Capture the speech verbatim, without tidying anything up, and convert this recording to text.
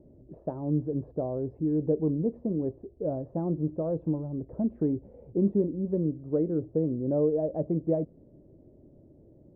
sounds and stars here that we're mixing with uh, sounds and stars from around the country into an even greater thing. You know, I, I think the